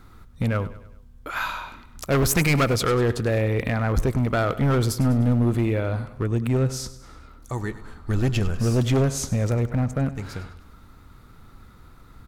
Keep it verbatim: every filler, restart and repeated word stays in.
you know, I was thinking about this earlier today, and I was thinking about, you know, there's this new, new movie, uh, Religulous. Oh, re- Religulous. Religulous. Yeah, is that how you pronounce that? I think so.